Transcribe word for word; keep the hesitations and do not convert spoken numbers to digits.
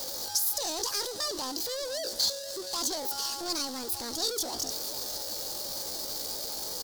Stared out of my bed for a week. That is, when I once got into it.